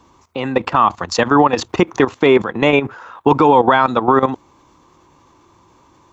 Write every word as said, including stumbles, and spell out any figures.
in the conference. Everyone has picked their favorite name. We'll go around the room.